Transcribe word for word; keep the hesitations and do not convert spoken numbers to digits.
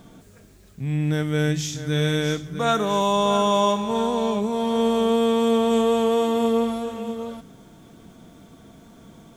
نوشته برامون